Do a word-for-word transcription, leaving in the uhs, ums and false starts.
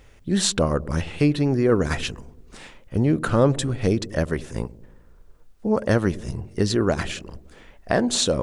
You start by hating the irrational, and you come to hate everything, for everything is irrational, and so